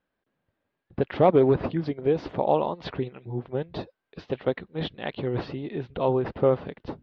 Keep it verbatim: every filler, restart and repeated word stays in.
The trouble with using this for all on-screen movement is that recognition accuracy isn't always perfect.